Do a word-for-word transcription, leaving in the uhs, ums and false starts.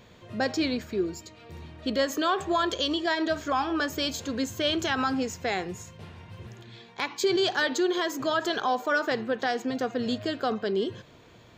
But he refused. He does not want any kind of wrong message to be sent among his fans. Actually, Arjun has got an offer of advertisement of a liquor company